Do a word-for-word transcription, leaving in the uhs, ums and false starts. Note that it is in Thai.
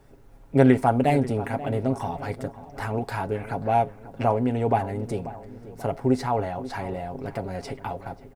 เงินรีฟันไม่ได้จริงๆครับอันนี้ต้องขออภัยกับทางลูกค้าด้วยนะครับว่าเราไม่มีนโยบายนั้นจริงๆสำหรับผู้ที่เช่าแล้วใช้แล้วและกำลังจะเช็คเอาท์ครับ